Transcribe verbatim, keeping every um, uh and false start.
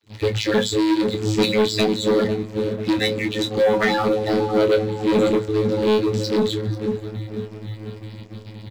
Picture so you can see your sensor, and then you just go around and rub it with the sensor.